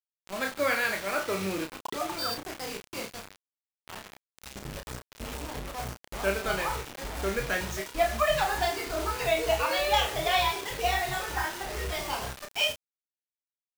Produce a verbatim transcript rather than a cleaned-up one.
உனக்கும் வேணா எனக்கு வேணா தொண்ணூறு தொண்ணூத்தானே தொண்ணூத்தஞ்சு எப்படி தொண்ணூத்தஞ்சு தொண்ணூத்தி ரெண்டு